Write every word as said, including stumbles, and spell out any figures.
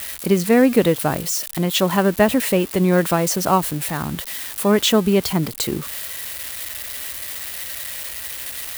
It is very good advice, and it shall have a better fate than your advice has often found, for it shall be attended to.